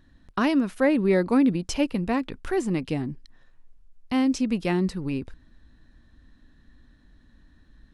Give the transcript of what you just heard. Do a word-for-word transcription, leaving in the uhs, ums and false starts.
I am afraid we are going to be taken back to prison again." And he began to weep.